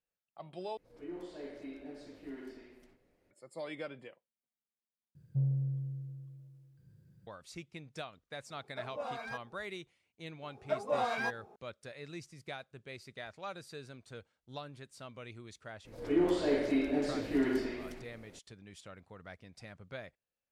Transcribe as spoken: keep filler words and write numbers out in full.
I'm below. For your safety and security. That's all you got to do. He can dunk. That's not going to help keep Tom Brady in one piece this year, but uh, at least he's got the basic athleticism to lunge at somebody who is crashing. For your safety and security. Uh, damage to the new starting quarterback in Tampa Bay.